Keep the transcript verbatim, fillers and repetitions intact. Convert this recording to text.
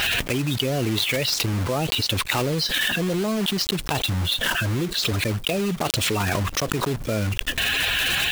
A baby girl who's dressed in the brightest of colours and the largest of patterns, and looks like a gay butterfly or tropical bird.